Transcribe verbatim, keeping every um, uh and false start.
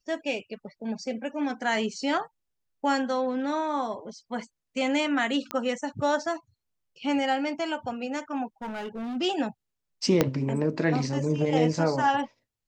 que, que pues como siempre como tradición, cuando uno pues pues, tiene mariscos y esas cosas, generalmente lo combina como con algún vino. Sí, el vino En- No neutraliza sé muy si bien de el eso sabor. sabes.